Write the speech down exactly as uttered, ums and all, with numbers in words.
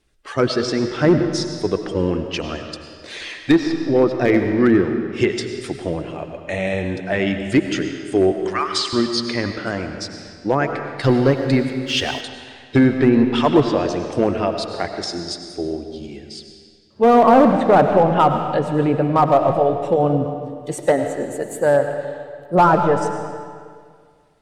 processing payments for the porn giant. This was a real hit for Pornhub and a victory for grassroots campaigns like Collective Shout, who've been publicising Pornhub's practices for years. Well, I would describe Pornhub as really the mother of all porn dispensers. It's the largest